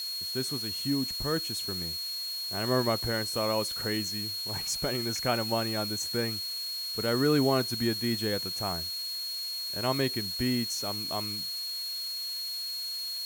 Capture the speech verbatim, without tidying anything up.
This was a huge purchase for me. And I remember my parents thought I was crazy, like spending this kind of money on this thing. But I really wanted to be a D J at the time. And I'm making beats. I'm I'm